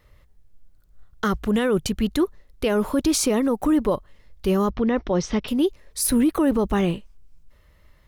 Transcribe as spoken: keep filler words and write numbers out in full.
আপোনাৰ অ' টি পিটো তেওঁৰ সৈতে শ্বেয়াৰ নকৰিব। তেওঁ আপোনাৰ পইচাখিনি চুৰি কৰিব পাৰে।